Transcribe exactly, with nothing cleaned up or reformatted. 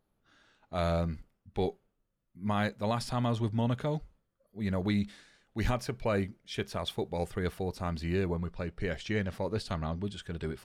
Um, but my the last time I was with Monaco, you know, we we had to play shithouse football three or four times a year when we played P S G, and I thought this time around we're just going to do it